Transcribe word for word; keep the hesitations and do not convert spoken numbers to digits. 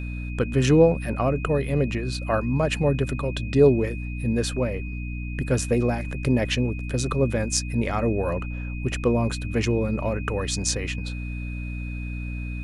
but visual and auditory images are much more difficult to deal with in this way because they lack the connection with physical events in the outer world, which belongs to visual and auditory sensations.